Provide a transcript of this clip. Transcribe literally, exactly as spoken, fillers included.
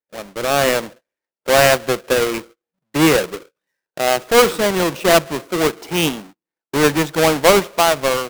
Um, but I am glad that they did. Uh, First Samuel chapter fourteen. We are just going verse by verse.